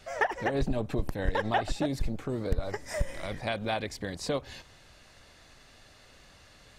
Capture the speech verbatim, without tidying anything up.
There is no poop fairy. My shoes can prove it. I've, I've had that experience. So